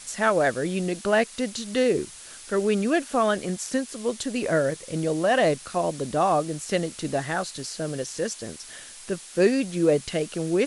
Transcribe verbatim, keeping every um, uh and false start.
however, you neglected to do. For when you had fallen insensible to the earth, and Yoletta had called the dog and sent it to the house to summon assistance, the food you had taken with